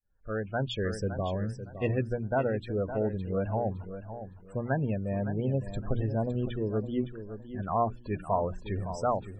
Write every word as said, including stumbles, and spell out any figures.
Peradventure, said Balin, it had been better to have holden you at home. For many a man leaneth to put his enemy to a rebuke, and oft did falleth to himself.